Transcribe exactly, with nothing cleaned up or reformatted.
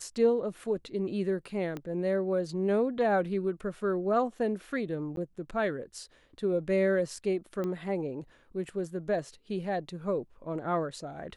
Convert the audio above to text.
still afoot in either camp, and there was no doubt he would prefer wealth and freedom with the pirates to a bare escape from hanging, which was the best he had to hope on our side.